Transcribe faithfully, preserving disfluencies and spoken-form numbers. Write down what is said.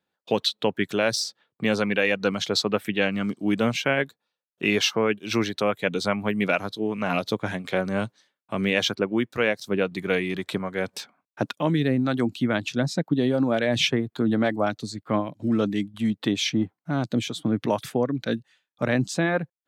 hot topic lesz, mi az, amire érdemes lesz odafigyelni, ami újdonság, és hogy Zsuzsitól kérdezem, hogy mi várható nálatok a Henkelnél, ami esetleg új projekt, vagy addigra éri ki magát? Hát amire én nagyon kíváncsi leszek, ugye január elsejétől ugye megváltozik a hulladékgyűjtési, hát nem is azt mondom, hogy platform, tehát a rendszer,